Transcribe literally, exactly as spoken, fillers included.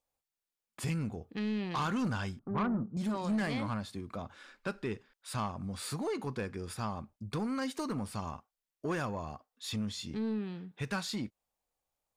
前後、うん、あるない、うん、いるいないの話というか、だってさ、もうすごいことやけどさ、どんな人でもさ、親は死ぬし、うん、下手しい